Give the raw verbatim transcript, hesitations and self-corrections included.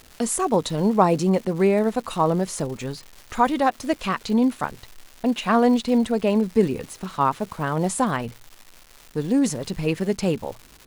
A subaltern riding at the rear of a column of soldiers trotted up to the captain in front and challenged him to a game of billiards for half a crown a side, the loser to pay for the table,